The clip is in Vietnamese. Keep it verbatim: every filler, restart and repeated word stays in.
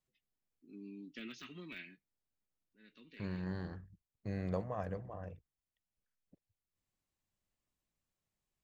ừm, cho nó sống á mà, nên là tốn tiền thiệt. Ừ, ừ, đúng rồi, đúng rồi.